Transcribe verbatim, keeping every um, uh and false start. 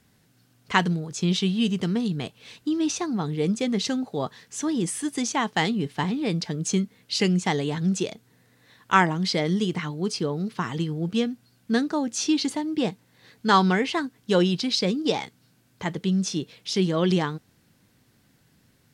他的母亲是玉帝的妹妹，因为向往人间的生活，所以私自下凡与凡人成亲，生下了杨戬。二郎神力大无穷，法力无边，能够七十三变，脑门上有一只神眼，他的兵器是由两